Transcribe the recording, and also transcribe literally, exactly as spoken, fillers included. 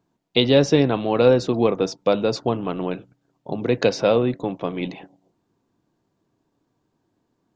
Ella se enamora de su guardaespaldas Juan Manuel, hombre casado y con familia.